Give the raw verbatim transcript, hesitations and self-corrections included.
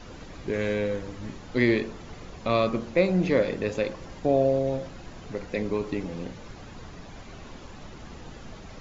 Then okay, wait. Uh, the bench, right? There's like four rectangle thing on it.